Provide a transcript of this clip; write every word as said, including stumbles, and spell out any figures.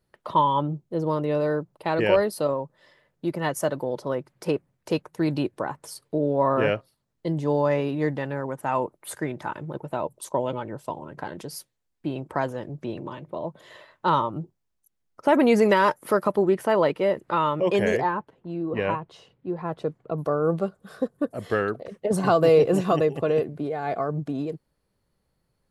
calm is one of the other Yeah. categories. So you can have set a goal to like take take three deep breaths or Yeah. enjoy your dinner without screen time, like without scrolling on your phone and kind of just being present and being mindful. Um, so I've been using that for a couple weeks. I like it. Um, in the Okay. app, you Yeah. hatch you hatch a, a burb A burp. is how they is how they put it, B I R B.